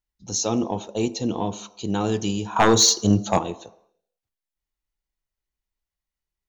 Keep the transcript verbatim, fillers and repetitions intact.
the son of Aiton of Kinaldy, house in Fife.